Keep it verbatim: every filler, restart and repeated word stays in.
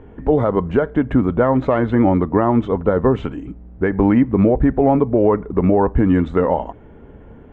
People have objected to the downsizing on the grounds of diversity. They believe the more people on the board, the more opinions there are.